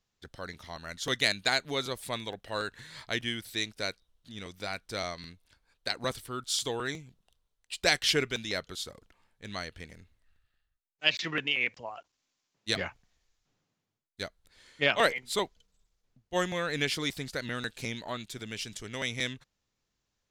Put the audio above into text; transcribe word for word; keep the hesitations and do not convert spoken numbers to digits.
departing comrade. So again, that was a fun little part. I do think that, you know, that um, that Rutherford story, that should have been the episode, in my opinion. That should have been the A plot. Yep. Yeah. Yeah. Yeah. All right. So Boimler initially thinks that Mariner came onto the mission to annoy him.